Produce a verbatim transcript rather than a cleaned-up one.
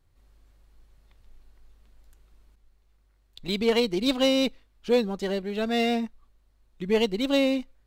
Libéré, délivré! Je ne mentirai plus jamais! Libéré, délivré!